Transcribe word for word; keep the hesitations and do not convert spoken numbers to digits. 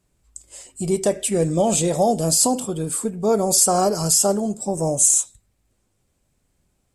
Il est actuellement gérant d'un centre de football en salle à Salon-de-Provence.